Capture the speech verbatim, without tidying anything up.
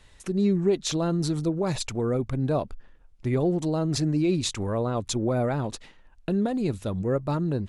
The new rich lands of the West were opened up, the old lands in the East were allowed to wear out, and many of them were abandoned.